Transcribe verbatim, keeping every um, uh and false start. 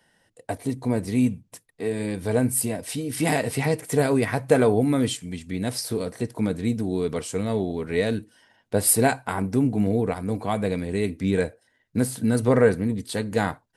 اتلتيكو مدريد، آه، فالنسيا، في في في حاجات كتيره قوي، حتى لو هم مش مش بينافسوا اتلتيكو مدريد وبرشلونه والريال. بس لا، عندهم جمهور، عندهم قاعده جماهيريه كبيره. الناس الناس بره يا زميلي بتشجع